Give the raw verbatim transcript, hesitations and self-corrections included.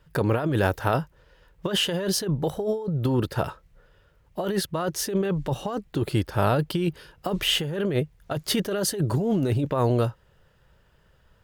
कमरा मिला था वह शहर से बहुत दूर था और इस बात से मैं बहुत दुखी था कि अब शहर में अच्छी तरह से घूम नहीं पाऊँगा।